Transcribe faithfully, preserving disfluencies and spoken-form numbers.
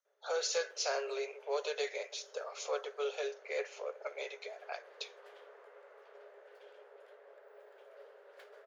Herseth Sandlin voted against the Affordable Health Care for America Act.